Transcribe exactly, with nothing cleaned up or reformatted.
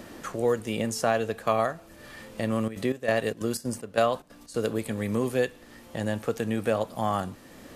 toward the inside of the car. And when we do that, it loosens the belt so that we can remove it and then put the new belt on.